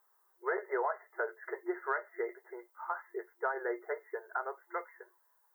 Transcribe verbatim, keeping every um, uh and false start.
Radioisotopes can differentiate between passive dilatation and obstruction.